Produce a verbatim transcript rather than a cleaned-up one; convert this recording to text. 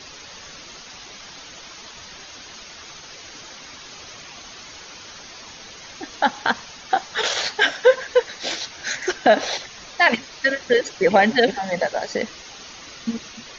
那你真的是喜欢这方面的东西？